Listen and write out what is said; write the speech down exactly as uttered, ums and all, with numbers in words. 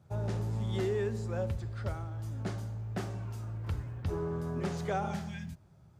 Years left to cry. New sky.